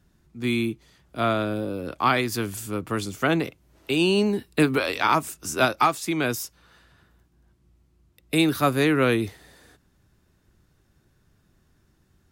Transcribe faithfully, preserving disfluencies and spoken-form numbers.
the uh, eyes of a person's friend. Ein af simes ein chaveroi